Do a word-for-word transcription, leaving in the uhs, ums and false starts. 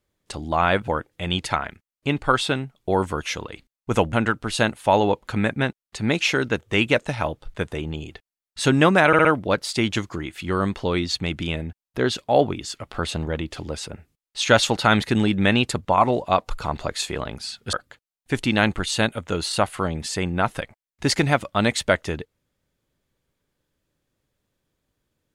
to live or any time, in person or virtually, with a one hundred percent follow-up commitment to make sure that they get the help that they need. So no matter what stage of grief your employees may be in, there's always a person ready to listen. Stressful times can lead many to bottle up complex feelings. fifty-nine percent of those suffering say nothing. This can have unexpected